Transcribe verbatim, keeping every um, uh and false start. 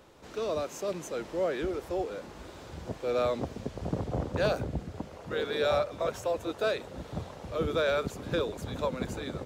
God, that sun's so bright, who would have thought it? But um, yeah, really uh, a nice start to the day. Over there, there's some hills, but you can't really see them.